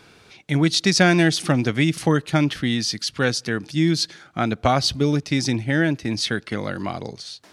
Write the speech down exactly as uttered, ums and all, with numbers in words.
in which designers from the V four countries expressed their views on the possibilities inherent in circular models.